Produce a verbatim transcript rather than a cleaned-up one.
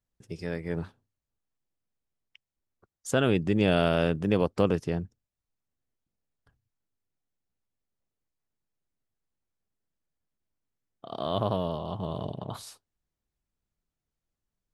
دي كده كده. ثانوي الدنيا الدنيا بطلت يعني. اه.